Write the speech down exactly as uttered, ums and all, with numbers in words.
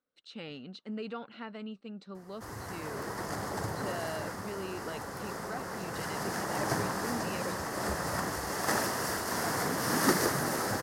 change, and they don't have anything to look to to really, like, take refuge in it because every movie, every